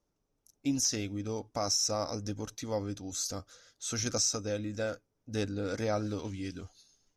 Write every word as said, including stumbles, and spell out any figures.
In seguito passa al Deportivo Vetusta, società satellite del Real Oviedo.